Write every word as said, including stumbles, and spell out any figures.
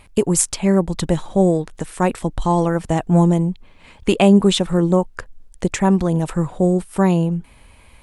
It was terrible to behold the frightful pallor of that woman, the anguish of her look, the trembling of her whole frame.